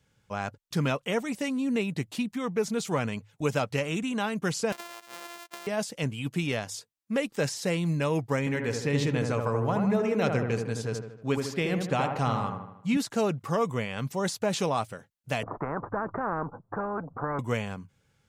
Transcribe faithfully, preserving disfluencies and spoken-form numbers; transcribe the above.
app to mail everything you need to keep your business running with up to eighty-nine percent yes and U P S. Make the same no-brainer decision as over one million other businesses with Stamps dot com. Use code PROGRAM for a special offer. That's Stamps dot com, code PROGRAM.